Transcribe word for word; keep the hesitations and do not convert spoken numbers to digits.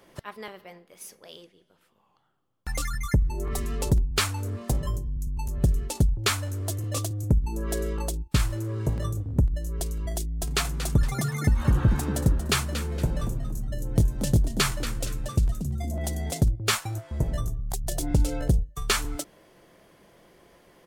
I've never been this wavy before.